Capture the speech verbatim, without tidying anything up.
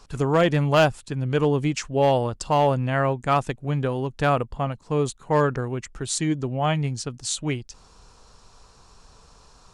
To the right and left, in the middle of each wall, a tall and narrow Gothic window looked out upon a closed corridor which pursued the windings of the suite.